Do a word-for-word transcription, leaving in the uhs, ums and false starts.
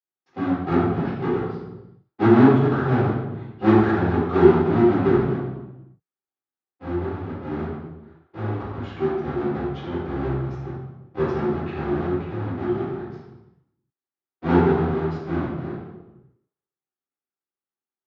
علاج خم یه خرگاهی دیدم. مامانم میگه من خوشگل‌ترین بچه دنیا هستم و تنها کله‌ام کم بزرگ است. مامانم راست میگه.